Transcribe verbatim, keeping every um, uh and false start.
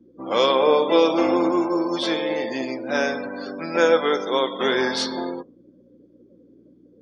of a losing hand. Never thought grace